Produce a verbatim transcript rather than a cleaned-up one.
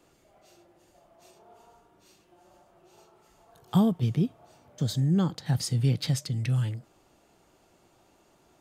Our baby does not have severe chest indrawing.